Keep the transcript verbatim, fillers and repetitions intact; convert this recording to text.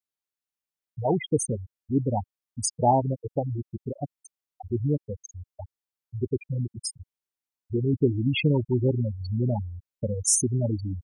Naučte se vybrat ty správné okamžiky pro akci a vyhněte se zbytečnému úsilí. Věnujte zvýšenou pozornost změnám, které signalizují